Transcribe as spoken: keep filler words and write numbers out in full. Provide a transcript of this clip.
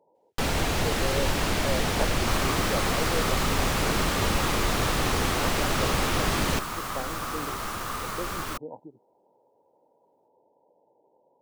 Auch die